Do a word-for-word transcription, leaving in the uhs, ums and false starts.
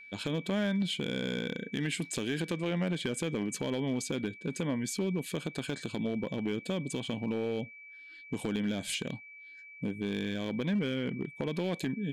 לכן הוא טוען שאם מישהו צריך את הדברים האלה, שיעשה את זה בצורה לא ממוסדת. עצם המיסוד הופך את החטא לחמור הרבה יותר, בצורה שאנחנו לא יכולים לאפשר. והרבנים בכל הדורות